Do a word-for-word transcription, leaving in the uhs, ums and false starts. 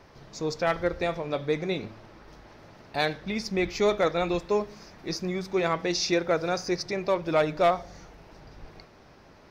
सो so, start करते हैं from the beginning and please make sure कर देना दोस्तों, इस न्यूज़ को यहाँ पे शेयर कर देना। सिक्सटीन्थ ऑफ जुलाई का